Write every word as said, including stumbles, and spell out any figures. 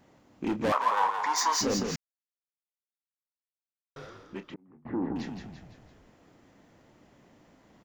We bought more pieces and between the two.